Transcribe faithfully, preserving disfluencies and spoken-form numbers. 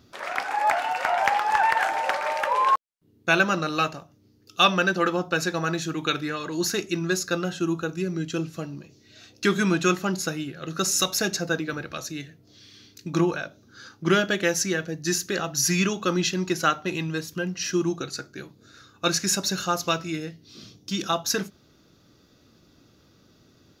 पहले मैं नल्ला था, अब मैंने थोड़े बहुत पैसे कमाने शुरू कर दिया और उसे इन्वेस्ट करना शुरू कर दिया म्यूचुअल फंड में, क्योंकि म्यूचुअल फंड सही है और उसका सबसे अच्छा तरीका मेरे पास ये है, ग्रो ऐप। ग्रो ऐप एक ऐसी ऐप है जिस पे आप जीरो कमीशन के साथ में इन्वेस्टमेंट शुरू कर सकते हो और इसकी सबसे खास बात ये है कि आप सिर्फ